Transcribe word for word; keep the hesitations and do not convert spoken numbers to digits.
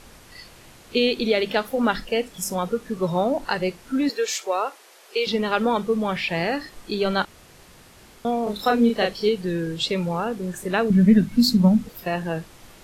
Et il y a les Carrefour Market qui sont un peu plus grands, avec plus de choix et généralement un peu moins cher. Et il y en a en trois minutes à pied de chez moi, donc c'est là où je vais le plus souvent pour faire